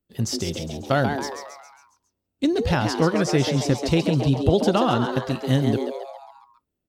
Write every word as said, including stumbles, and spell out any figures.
and staging environments. In the past, organizations have taken the bolted on at the end of